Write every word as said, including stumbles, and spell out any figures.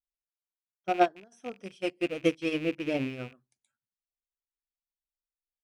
Sana nasıl teşekkür edeceğimi bilemiyorum.